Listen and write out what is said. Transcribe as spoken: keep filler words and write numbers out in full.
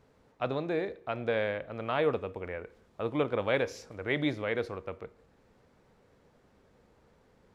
அது வந்து அந்த அந்த நாயோட தப்பு கிடையாது, அதுக்குள்ளே இருக்கிற வைரஸ், அந்த ரேபீஸ் வைரஸோட தப்பு.